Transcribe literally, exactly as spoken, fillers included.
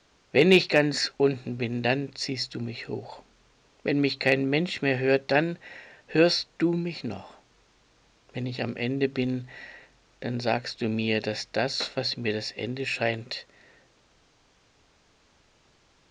Wenn ich ganz unten bin, dann ziehst du mich hoch. Wenn mich kein Mensch mehr hört, dann hörst du mich noch. Wenn ich am Ende bin, dann sagst du mir, dass das, was mir das Ende scheint,